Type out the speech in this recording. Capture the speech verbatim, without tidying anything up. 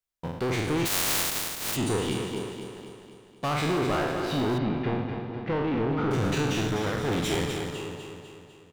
都是中剧作品。八十六版《西游记》中，赵丽蓉客串周芷若儿后一角。